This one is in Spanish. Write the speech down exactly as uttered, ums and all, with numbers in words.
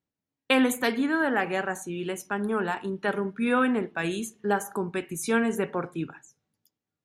El estallido de la Guerra Civil Española interrumpió en el país las competiciones deportivas.